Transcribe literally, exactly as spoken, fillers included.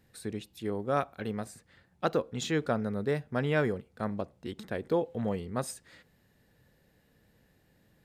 する必要があります。あとにしゅうかんなので間に合うように頑張っていきたいと思います。